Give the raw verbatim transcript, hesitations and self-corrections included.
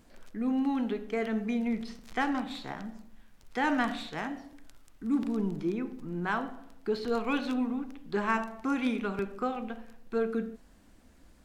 Lo monde ket un minut tamachant, tamachant, lo bon Déu, mau, que se resolut de ha peri le record per que